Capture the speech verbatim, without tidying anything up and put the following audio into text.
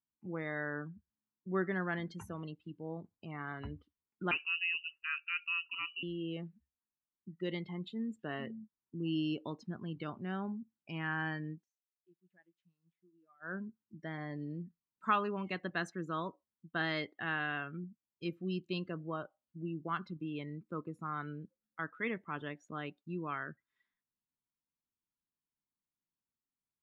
where we're going to run into so many people and like good intentions, but we ultimately don't know. And if we try to change who we are, then probably won't get the best result. But um, if we think of what we want to be and focus on our creative projects like you are,